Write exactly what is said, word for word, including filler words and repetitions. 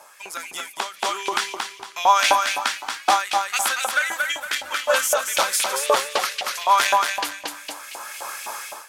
I said, very few people will sabi my story.